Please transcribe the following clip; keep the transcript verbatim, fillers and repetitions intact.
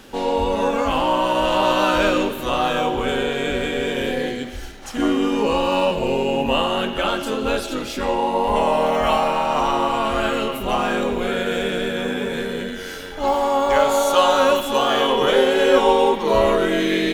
Or I'll fly away to a home on God's celestial shore. I'll fly away. Yes, I'll fly away, oh glory.